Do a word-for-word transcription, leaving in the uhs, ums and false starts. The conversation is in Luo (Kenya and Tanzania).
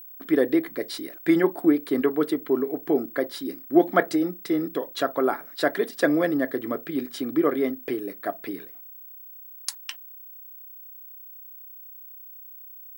piero adek gachiel. Piny okwe kendo boche polo opong' ka chieng' wuok matin tin to chako lal. Chakre tich ang'wen nyaka Jumapil chieng' biro rieny pile ka pile.